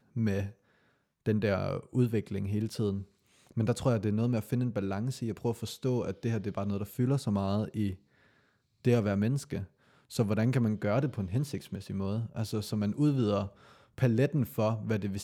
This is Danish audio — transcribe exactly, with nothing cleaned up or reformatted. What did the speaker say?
med den der udvikling hele tiden. Men der tror jeg, det er noget med at finde en balance i at prøve at forstå, at det her, det er bare noget, der fylder så meget i det at være menneske. Så hvordan kan man gøre det på en hensigtsmæssig måde? Altså, så man udvider paletten for, hvad det vil